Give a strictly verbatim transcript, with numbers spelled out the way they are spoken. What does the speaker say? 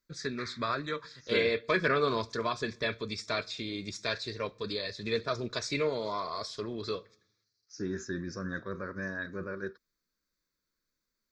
se non sbaglio, Sì. e poi però non ho trovato il tempo di starci, di starci troppo dietro, è diventato un casino assoluto. Sì, sì, bisogna guardarne, guardarle